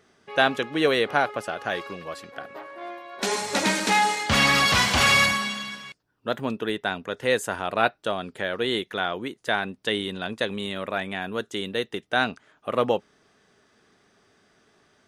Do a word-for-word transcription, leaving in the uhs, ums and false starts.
ตามจาก วี โอ เอ ภาคภาษาไทยกรุงวอชิงตันรัฐมนตรีต่างประเทศสหรัฐจอห์นแครีกล่าววิจารณ์จีนหลังจากมีรายงานว่าจีนได้ติดตั้งระบบ